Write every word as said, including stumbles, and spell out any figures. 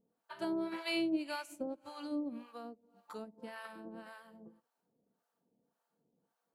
Látom még a szapulomba gatyát.